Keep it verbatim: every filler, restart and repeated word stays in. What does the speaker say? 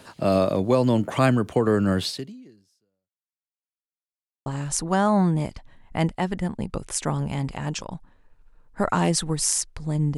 uh, a well-known crime reporter in our city. Is Glass, well knit, and evidently both strong and agile. Her eyes were splendid.